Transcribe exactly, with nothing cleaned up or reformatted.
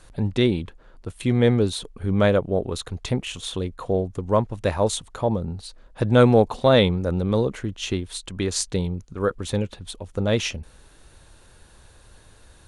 Indeed, the few members who made up what was contemptuously called the rump of the House of Commons had no more claim than the military chiefs to be esteemed the representatives of the nation.